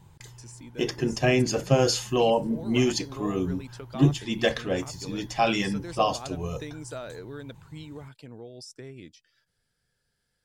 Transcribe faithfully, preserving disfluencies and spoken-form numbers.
It contains a first-floor music room, richly decorated in Italian plasterwork. Things, uh, we're in the pre-rock and roll stage.